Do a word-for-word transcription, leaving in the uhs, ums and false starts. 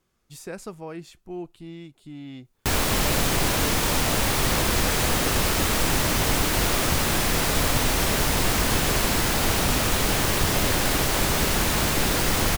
de ser essa voz, tipo, que... que...